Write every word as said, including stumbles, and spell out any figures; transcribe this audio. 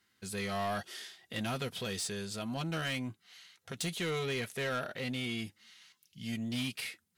as they are in other places. I'm wondering particularly if there are any unique